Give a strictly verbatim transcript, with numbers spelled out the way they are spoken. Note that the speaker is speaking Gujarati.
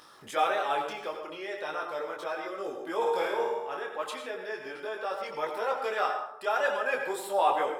જ્યારે આઈટી કંપનીએ તેના કર્મચારીઓનો ઉપયોગ કર્યો અને પછી તેમને નિર્દયતાથી બરતરફ કર્યા ત્યારે મને ગુસ્સો આવ્યો.